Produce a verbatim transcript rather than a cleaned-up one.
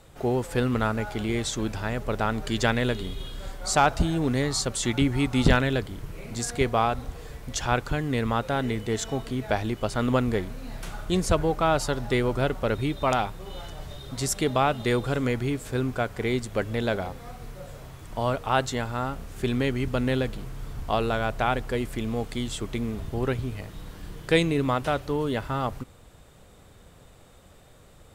को फिल्म बनाने के लिए सुविधाएं प्रदान की जाने लगी, साथ ही उन्हें सब्सिडी भी दी जाने लगी, जिसके बाद झारखंड निर्माता निर्देशकों की पहली पसंद बन गई। इन सबों का असर देवघर पर भी पड़ा, जिसके बाद देवघर में भी फिल्म का क्रेज बढ़ने लगा और आज यहाँ फिल्में भी बनने लगी और लगातार कई फिल्मों की शूटिंग हो रही है। कई निर्माता तो यहाँ अपने